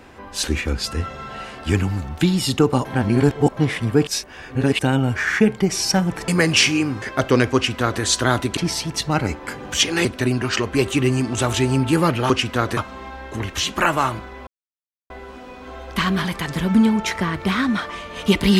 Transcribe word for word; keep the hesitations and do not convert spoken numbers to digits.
Slyšel jste? Jenom výzdoba na dnešní vec stála šedesát nejmenším, a to nepočítáte ztráty tisíc marek. Při některým došlo pětidenním uzavřením divadla. Počítáte kvůli přípravám. Támhle ta drobňoučká dáma je prý